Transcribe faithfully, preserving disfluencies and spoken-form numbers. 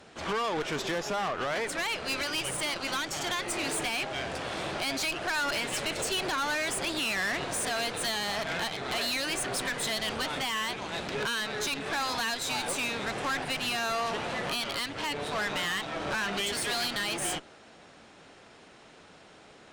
Pro, which was just out, right? That's right. We released it, we launched it on Tuesday, and Jing Pro is fifteen dollars a year, so it's a, a, a yearly subscription, and with that, um, Jing Pro allows you to record video in M P E G format, um, which is really nice.